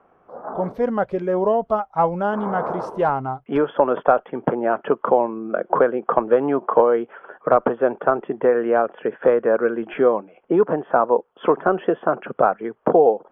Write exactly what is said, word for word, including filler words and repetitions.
Conferma che l'Europa ha un'anima cristiana. Io sono stato impegnato con quelli convegni con i rappresentanti delle altre fedi e religioni. Io pensavo soltanto il Santo Padre può